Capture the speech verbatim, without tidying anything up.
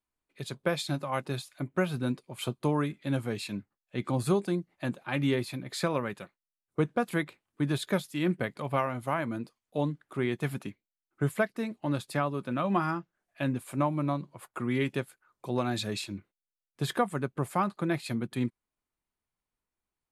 is a passionate artist and president of Satori Innovation, a consulting and ideation accelerator. With Patrick, we discussed the impact of our environment on creativity, reflecting on his childhood in Omaha and the phenomenon of creative colonization. Discover the profound connection between